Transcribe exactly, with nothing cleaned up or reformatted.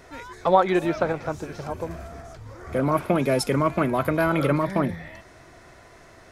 I want you to do second attempt if you can help him. Get him off point, guys. Get him off point. Lock him down and get him off point.